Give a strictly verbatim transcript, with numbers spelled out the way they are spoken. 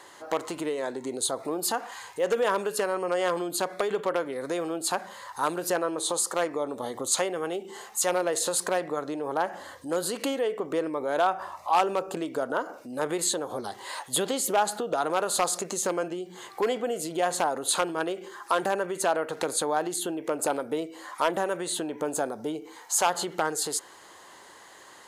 प्रतिक्रिया यहाँले दिन सक्नुहुन्छ। यद्यपि हाम्रो च्यानलमा नयाँ हुनुहुन्छ, पहिलो पटक हेर्दै हुनुहुन्छ, हाम्रो च्यानलमा सब्स्क्राइब गर्नुभएको छैन भने च्यानललाई सब्स्क्राइब गरिदिनु होला। नजिकै रहेको बेलमा गएर अलमा क्लिक गर्न नबिर्सनु होला। ज्योतिष वास्तु धर्म र संस्कृति सम्बन्धी कुनै पनि जिज्ञासाहरू छन् भने अन्ठानब्बे चार अठहत्तर चौवालिस शून्य पन्चानब्बे अन्ठानब्बे शून्य पन्चानब्बे साठी पाँच सय